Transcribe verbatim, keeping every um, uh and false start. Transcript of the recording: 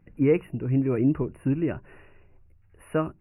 Eriksen, du hende vi var inde på tidligere, så